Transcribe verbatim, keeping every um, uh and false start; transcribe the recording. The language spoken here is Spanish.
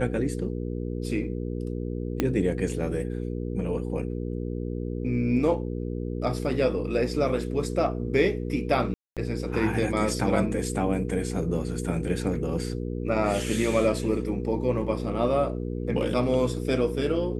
¿Calisto? Sí. Yo diría que es la D. Me lo voy a jugar. No, has fallado. La, es la respuesta B, Titán. Es el satélite ah, más estaba, grande. Estaba entre esas dos, estaba entre esas dos. Nada, has tenido mala suerte un poco, no pasa nada. Empezamos cero cero.